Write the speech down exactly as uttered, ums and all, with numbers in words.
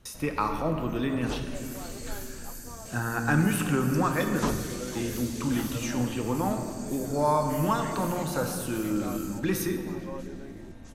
C'était à rendre de l'énergie. Un, un muscle moins raide, et donc tous les tissus environnants, aura moins tendance à se blesser